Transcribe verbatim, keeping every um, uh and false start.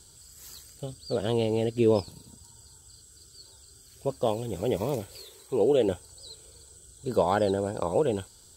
Đó, các bạn nghe nghe nó kêu không? Mất con nó nhỏ nhỏ mà. Nó ngủ đây nè. Cái gọ đây nè bạn, ổ đây nè.